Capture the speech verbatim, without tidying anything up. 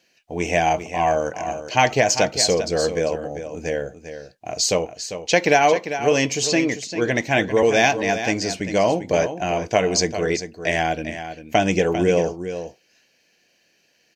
We have, we have our, our podcast, podcast episodes, episodes are available, are available there. there. Uh, so, uh, so check it out. Check it out. Really interesting. Really interesting. We're going to kind of grow that and add things as we go, but uh, we thought it was a great ad and finally get a real, real